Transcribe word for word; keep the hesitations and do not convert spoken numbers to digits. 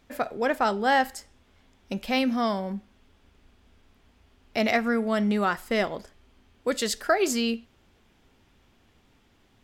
If I, what if I left and came home and everyone knew I failed? Which is crazy